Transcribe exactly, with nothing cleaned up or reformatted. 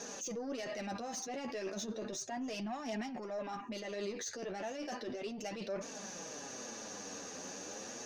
uurijad tema toast veretööl kasutatud Stanley noa ja mängulooma, millel oli üks kõrv ära lõigatud ja rind läbi torp.